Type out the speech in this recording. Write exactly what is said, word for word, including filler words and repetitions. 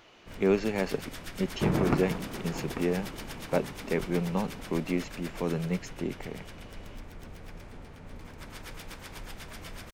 It also has eighteen projects in Serbia, but that will not produce before the next decade.